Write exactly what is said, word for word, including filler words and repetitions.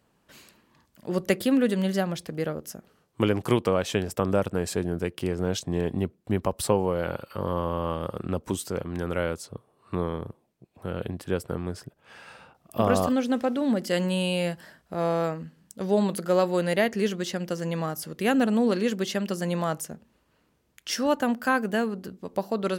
Вот таким людям нельзя масштабироваться. Блин, круто, вообще нестандартные сегодня такие, знаешь, не, не, не попсовые а, напутствия, мне нравится. Ну, интересная мысль. Просто а... нужно подумать, а не а, в омут с головой нырять, лишь бы чем-то заниматься. Вот я нырнула, лишь бы чем-то заниматься. Чё там, как, да, по ходу